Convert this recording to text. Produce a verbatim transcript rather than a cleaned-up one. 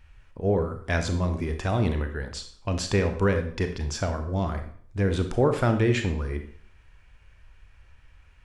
Or, as among the Italian immigrants, on stale bread dipped in sour wine, there is a poor foundation laid.